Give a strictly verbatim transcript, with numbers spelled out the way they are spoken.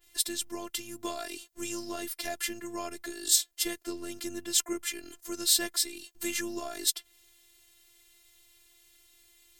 This is brought to you by Real Life Captioned Eroticas. Check the link in the description for the sexy, visualized,